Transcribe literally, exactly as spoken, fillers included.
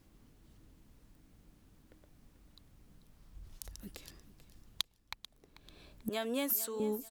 Nyam nyen su